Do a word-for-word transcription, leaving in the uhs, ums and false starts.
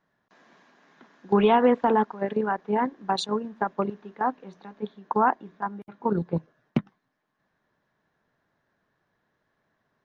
Gurea bezalako herri batean basogintza politikak estrategikoa izan beharko luke.